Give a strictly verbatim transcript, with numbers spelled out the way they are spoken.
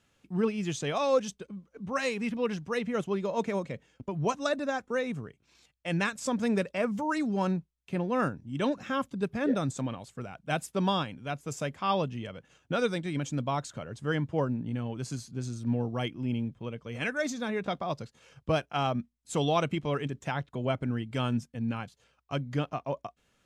really easy to say, oh, just brave. These people are just brave heroes. Well, you go, okay, okay. But what led to that bravery? And that's something that everyone can learn. You don't have to depend yeah. on someone else for that. That's the mind. That's the psychology of it. Another thing, too, you mentioned the box cutter. It's very important. You know, this is this is more right-leaning politically. Henry Gracie's not here to talk politics. But um, so a lot of people are into tactical weaponry, guns, and knives. A gun, a, a,